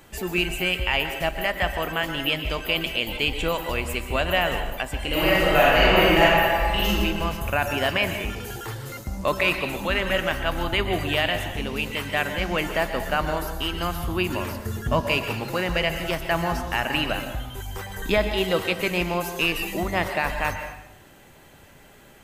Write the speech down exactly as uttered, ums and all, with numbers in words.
subirse a esta plataforma ni bien toquen el techo o ese cuadrado, así que le voy a llevar de vuelta y subimos rápidamente. Ok, como pueden ver me acabo de buguear, así que lo voy a intentar de vuelta, tocamos y nos subimos. Ok, como pueden ver aquí ya estamos arriba. Y aquí lo que tenemos es una caja